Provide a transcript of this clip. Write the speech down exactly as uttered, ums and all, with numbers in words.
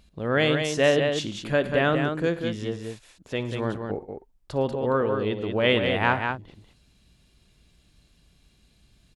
Lorraine said she'd cut down the cookies if things weren't told orally the way they happened.